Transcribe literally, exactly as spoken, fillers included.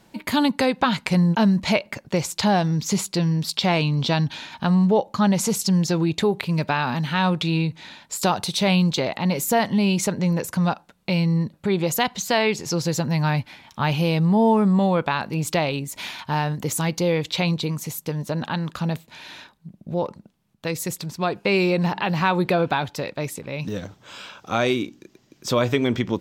Kind of go back and unpick this term systems change and, and what kind of systems are we talking about and how do you start to change it? And it's certainly something that's come up in previous episodes. It's also something I, I hear more and more about these days, um, this idea of changing systems and, and kind of what those systems might be and, and how we go about it, basically. Yeah. I... So I think when people